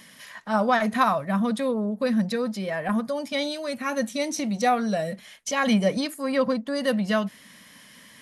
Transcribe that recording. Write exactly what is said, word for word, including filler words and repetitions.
啊、外套，然后就会很纠结啊。然后冬天因为它的天气比较冷，家里的衣服又会堆的比较